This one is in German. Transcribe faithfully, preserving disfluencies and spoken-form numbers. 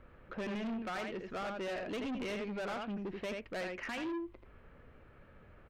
können, weil es war der legendäre Überraschungseffekt, weil kein